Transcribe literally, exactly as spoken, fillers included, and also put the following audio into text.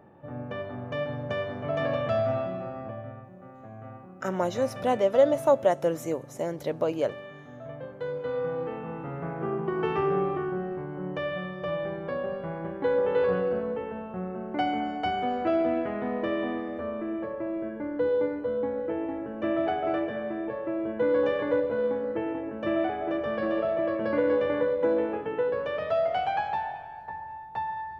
Am ajuns prea devreme sau prea târziu? Se întrebă el.